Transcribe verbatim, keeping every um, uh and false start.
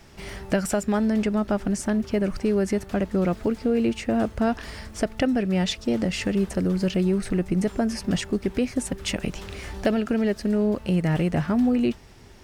د سازمان نن جمعه په افغانستان کې د روغتي وضعیت په اړه په راپور کې ویلي چې په سپټمبر میاشت کې د شری څلور زره یو سل پنځه پنځوس مشکوک پیښې ثبت شوې دي. د ملګرو ملتونو ادارې د هم ویلي